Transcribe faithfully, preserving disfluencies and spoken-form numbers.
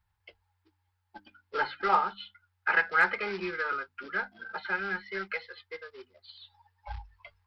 Les flors, arraconat aquell llibre de lectura, passaren a ser el que s'espera d'elles.